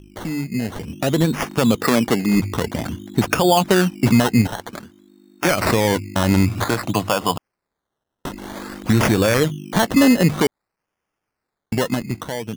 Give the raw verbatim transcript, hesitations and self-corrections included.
Key missing. Evidence from a parental leave program. His co-author is Martin Heckman. Yeah, so I'm an assistant professor at U C L A. Heckman and Frick, what might be called an